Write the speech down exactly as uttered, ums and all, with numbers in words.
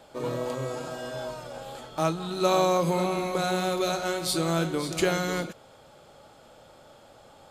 اللهم وأسألك